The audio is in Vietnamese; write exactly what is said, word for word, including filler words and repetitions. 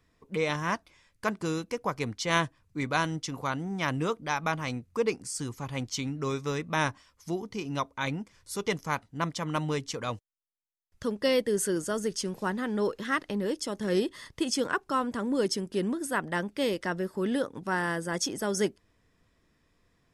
đê a hát, căn cứ kết quả kiểm tra, Ủy ban Chứng khoán Nhà nước đã ban hành quyết định xử phạt hành chính đối với bà Vũ Thị Ngọc Ánh, số tiền phạt năm trăm năm mươi triệu đồng. Thống kê từ Sở Giao dịch Chứng khoán Hà Nội hát en ích cho thấy, thị trường Upcom tháng mười chứng kiến mức giảm đáng kể cả về khối lượng và giá trị giao dịch.